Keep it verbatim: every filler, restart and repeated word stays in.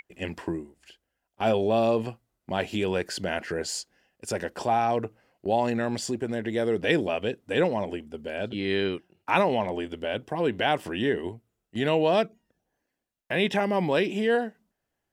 improved. I love my Helix mattress. It's like a cloud. Wally and Irma sleep in there together. They love it. They don't want to leave the bed. Cute. I don't want to leave the bed. Probably bad for you. You know what? Anytime I'm late here,